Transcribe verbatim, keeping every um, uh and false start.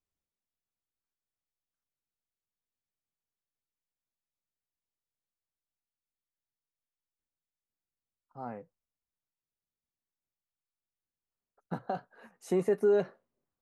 はい。親切。